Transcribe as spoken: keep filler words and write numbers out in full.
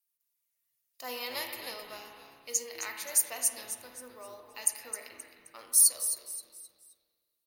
Diana Canova is an actress best known for her role as Corinne on Soap.